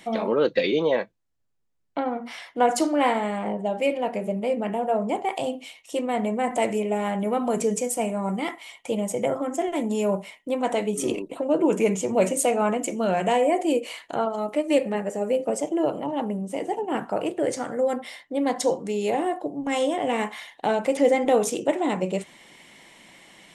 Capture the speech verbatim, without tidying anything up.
Chọn rất là kỹ nha. Ờ, nói chung là giáo viên là cái vấn đề mà đau đầu nhất á em, khi mà nếu mà tại vì là nếu mà mở trường trên Sài Gòn á thì nó sẽ đỡ hơn rất là nhiều, nhưng mà tại vì chị Ừ. không có đủ tiền chị mở trên Sài Gòn nên chị mở ở đây á thì ờ, cái việc mà giáo viên có chất lượng đó là mình sẽ rất là có ít lựa chọn luôn. Nhưng mà trộm vía cũng may á là ờ, cái thời gian đầu chị vất vả về cái